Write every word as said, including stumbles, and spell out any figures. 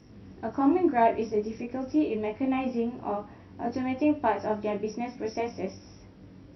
A common gripe is the difficulty in mechanizing or automating parts of their business processes.